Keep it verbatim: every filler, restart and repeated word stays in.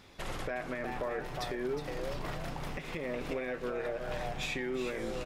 Batman Part two, and whenever uh, Shu and